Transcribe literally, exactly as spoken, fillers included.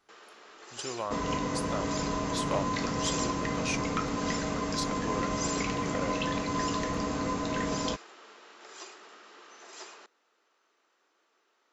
Giovanni, stanco, sfatto, si addormentò subito, anche se ancora non chiudeva gli occhi.